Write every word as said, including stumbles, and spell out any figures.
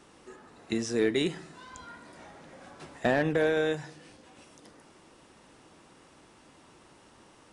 is ready, and uh,